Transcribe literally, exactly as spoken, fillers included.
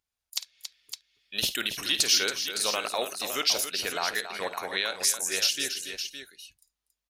Nicht nur die politische, sondern auch die wirtschaftliche Lage in Nordkorea ist sehr schwierig.